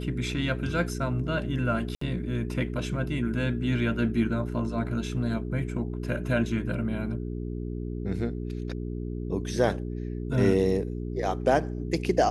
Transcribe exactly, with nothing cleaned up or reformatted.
ki bir şey yapacaksam da illaki e, tek başıma değil de bir ya da birden fazla arkadaşımla yapmayı çok te- tercih ederim yani. Hı hı. O güzel. Evet. Ee, ya bendeki de